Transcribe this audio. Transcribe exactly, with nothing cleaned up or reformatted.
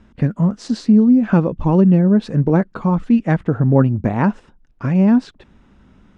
Can Aunt Cecilia have Apollinaris and black coffee after her morning bath? I asked.